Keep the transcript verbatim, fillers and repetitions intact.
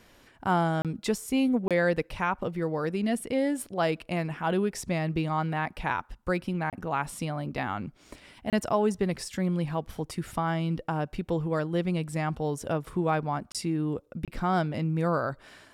Um, just seeing where the cap of your worthiness is, like, and how to expand beyond that cap, breaking that glass ceiling down. And it's always been extremely helpful to find uh, people who are living examples of who I want to become and mirror.